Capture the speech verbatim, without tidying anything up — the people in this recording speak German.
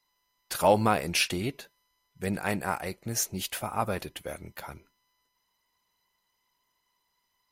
Trauma entsteht, wenn ein Ereignis nicht verarbeitet werden kann.